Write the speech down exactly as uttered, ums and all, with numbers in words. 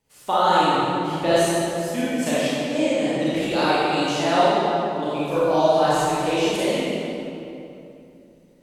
Find the best student section in the P I H L, looking for all classifications in